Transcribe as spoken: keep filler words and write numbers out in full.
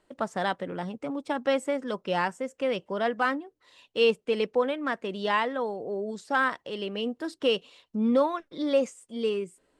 pasará, pero la gente muchas veces lo que hace es que decora el baño, este, le ponen material o, o usa elementos que no les, les